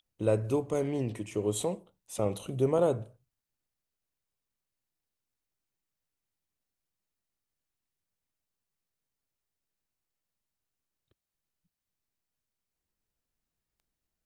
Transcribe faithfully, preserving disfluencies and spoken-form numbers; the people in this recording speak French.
La dopamine que tu ressens, c'est un truc de malade.